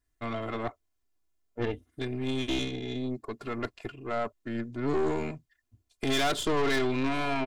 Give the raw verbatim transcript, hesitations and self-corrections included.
No, la verdad. Sí. Debí encontrarlo aquí rápido. Era sobre uno,